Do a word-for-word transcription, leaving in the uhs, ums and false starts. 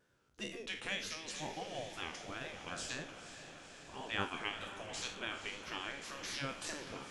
The indications were all that way, I said. On the other hand, of course, it may have been crying from sheer temper.